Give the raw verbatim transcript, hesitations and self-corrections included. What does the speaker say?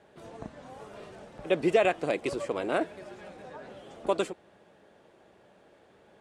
এটা ভিজায় রাখতে হয় কিছু সময়, না? কত সময়?